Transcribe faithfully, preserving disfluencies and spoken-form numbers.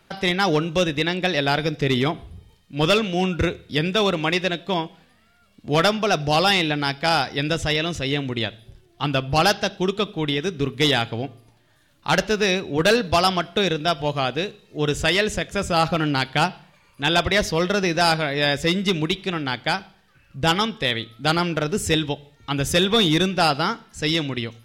நவராத்திரினா ஒன்பது தினங்கள் எல்லாருக்கும் தெரியும். முதல் மூன்று எந்த ஒரு மனிதனுக்கும் உடம்புல பலம் இல்லைனாக்கா எந்த செயலும் செய்ய முடியாது. அந்த பலத்தை கொடுக்கக்கூடியது துர்க்கையாகவும், அடுத்தது உடல் பலம் மட்டும் இருந்தால் போகாது, ஒரு செயல் சக்ஸஸ் ஆகணும்னாக்கா நல்லபடியாக சொல்கிறது இதாக செஞ்சு முடிக்கணும்னாக்கா தனம் தேவை. தனம்ன்றது செல்வம். அந்த செல்வம் இருந்தால் தான் செய்ய முடியும்.